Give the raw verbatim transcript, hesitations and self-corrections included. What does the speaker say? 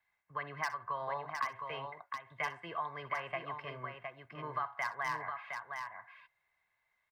when you have a goal, when you have a I, goal think I think that's the only way that you can, way that you can move up that ladder. Move up that ladder.